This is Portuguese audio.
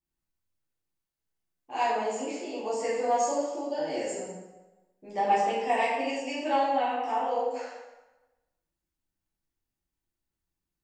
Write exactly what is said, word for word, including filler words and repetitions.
Ai, mas enfim, você foi uma sortuda mesmo. Ainda mais pra encarar aqueles livrão lá, tá louco.